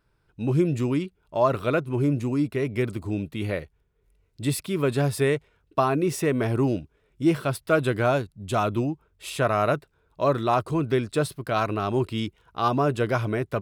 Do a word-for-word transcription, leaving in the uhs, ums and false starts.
مہم جوئی اور غلط مہم جوئی کے گرد گھومتی ہے جس کی وجہ سے پانی سے محروم یہ خستہ جگہ جادو، شرارت اور لاکھوں دلچسپ کارناموں کی اعمیٰ جگہ میں تبدیل